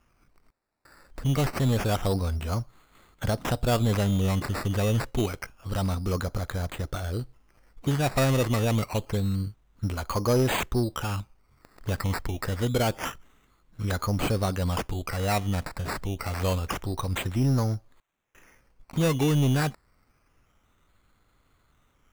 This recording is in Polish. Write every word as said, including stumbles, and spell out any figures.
Tym gościem jest Rafał Gondzio, radca prawny zajmujący się działem spółek w ramach bloga prakreacja kropka p l i z Rafałem rozmawiamy o tym, dla kogo jest spółka, jaką spółkę wybrać, jaką przewagę ma spółka jawna, czy też spółka z o nad spółką cywilną i ogólnie na